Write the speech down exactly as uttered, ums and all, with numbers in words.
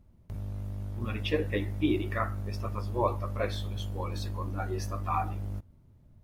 Una ricerca empirica è stata svolta presso le scuole secondarie statali.